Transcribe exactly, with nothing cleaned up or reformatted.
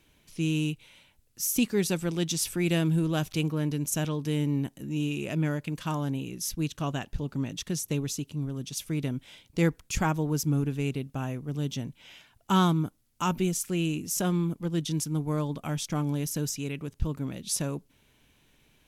The seekers of religious freedom who left England and settled in the American colonies, we call that pilgrimage because they were seeking religious freedom. Their travel was motivated by religion. Um, obviously, some religions in the world are strongly associated with pilgrimage. So